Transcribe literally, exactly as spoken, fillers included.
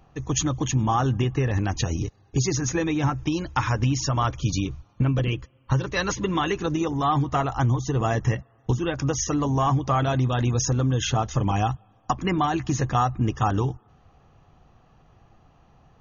कुछ न कुछ माल देते रहना चाहिए। इसी सिलसिले में यहाँ तीन अहदीस समाअत कीजिए। नंबर एक, हजरत अनस बिन मालिक रदी अल्लाह ताला अन्हु से रिवायत है, हुजूर अक़दस सल्लल्लाहु ताला अलैहि वसल्लम ने इरशाद फरमाया, अपने माल की ज़कात निकालो